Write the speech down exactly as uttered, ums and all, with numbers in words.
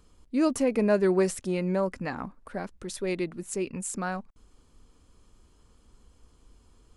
You'll take another whiskey and milk now, Kraft persuaded with Satan's smile.